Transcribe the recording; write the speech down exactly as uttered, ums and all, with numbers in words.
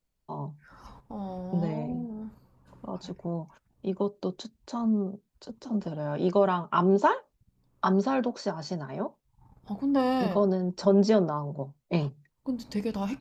어 네. 어. 그래 가지고 이것도 추천 추천드려요. 이거랑 암살? 암살도 혹시 아시나요? 아 근데 이거는 전지현 나온 거. 예. 근데 되게 다 핵